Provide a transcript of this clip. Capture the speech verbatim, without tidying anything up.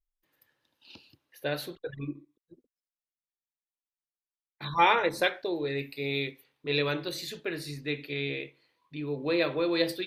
Está súper. Ajá, exacto, güey, de que me levanto así súper, así de que digo, güey, a huevo, ya estoy